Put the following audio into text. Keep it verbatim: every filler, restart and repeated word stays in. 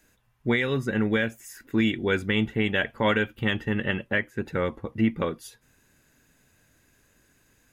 Wales and West's fleet was maintained at Cardiff, Canton and Exeter depots.